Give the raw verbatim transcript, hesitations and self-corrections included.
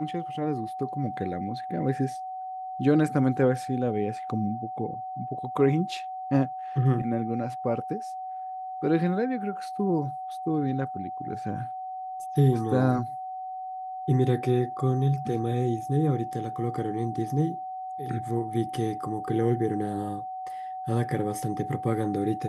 muchas personas les gustó como que la música, a veces, yo honestamente a veces sí la veía así como un poco, un poco cringe Ujú. en algunas partes, pero en general yo creo que estuvo, estuvo bien la película, o sea, Sí, está, no. Y mira que con el tema de Disney, ahorita la colocaron en Disney, el, vo- vi que como que le volvieron a, a sacar bastante propaganda ahorita.